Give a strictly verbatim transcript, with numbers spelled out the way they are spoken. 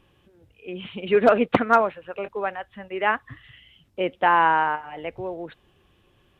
hirurogeita hamabost eserleku banatzen dira, eta leku guzti